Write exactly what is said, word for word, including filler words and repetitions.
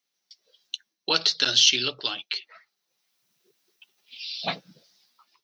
What does she look like?